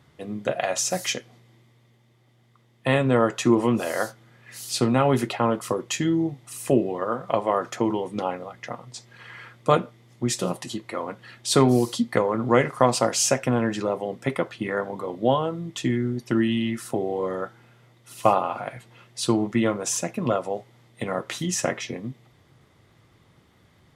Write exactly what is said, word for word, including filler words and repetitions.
in the S section. And there are two of them there. So now we've accounted for two, four of our total of nine electrons. But we still have to keep going. So we'll keep going right across our second energy level and pick up here, and we'll go one, two, three, four, five. So we'll be on the second level in our P section.